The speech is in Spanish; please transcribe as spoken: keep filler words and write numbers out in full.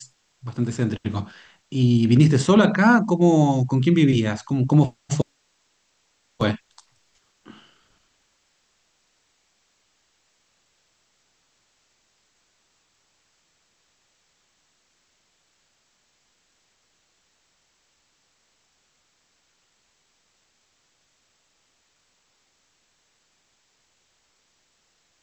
bastante céntrico. ¿Y viniste sola acá? ¿Cómo, con quién vivías? ¿Cómo, cómo fue?